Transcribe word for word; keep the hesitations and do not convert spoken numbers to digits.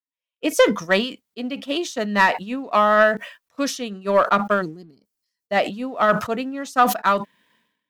it's a great indication that you are pushing your upper limit, that you are putting yourself out